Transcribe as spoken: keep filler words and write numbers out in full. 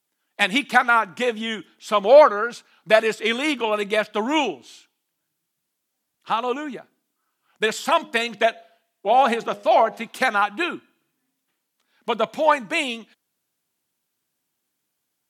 And he cannot give you some orders that is illegal and against the rules. Hallelujah. There's some things that, well, his authority cannot do. But the point being,